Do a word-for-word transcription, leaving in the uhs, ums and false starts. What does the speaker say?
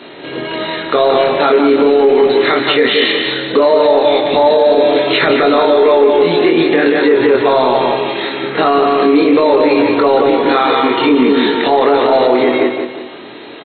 گاه پروی برد کمکش، گاه پا کربلا را دیده ای در جبهه‌ها. تخت می‌بارید گاهی تخمگین پاره‌های